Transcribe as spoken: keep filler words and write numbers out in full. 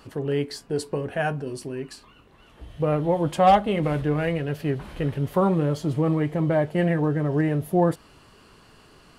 for leaks. This boat had those leaks. But what we're talking about doing, and if you can confirm this, is when we come back in here, we're going to reinforce